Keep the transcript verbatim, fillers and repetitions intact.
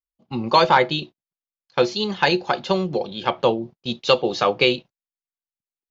唔該快啲，頭先喺葵涌和宜合道跌左部手機